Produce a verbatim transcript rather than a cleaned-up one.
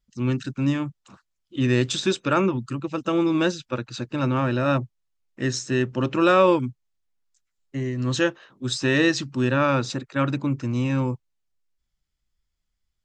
es muy entretenido. Y de hecho estoy esperando, creo que faltan unos meses para que saquen la nueva velada. Este, por otro lado, eh, no sé, usted si pudiera ser creador de contenido,